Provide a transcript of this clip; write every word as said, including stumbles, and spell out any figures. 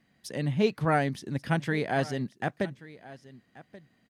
and hate crimes in the country as an epidemic.